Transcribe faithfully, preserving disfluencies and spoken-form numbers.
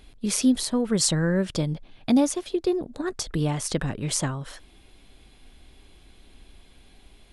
You seem so reserved and, and as if you didn't want to be asked about yourself.